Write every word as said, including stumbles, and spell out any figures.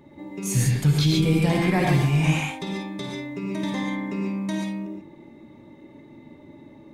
ずっと聞いていたいくらいだね。